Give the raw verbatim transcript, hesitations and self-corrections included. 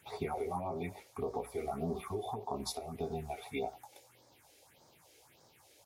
energía renovable proporcionan un flujo constante de energía.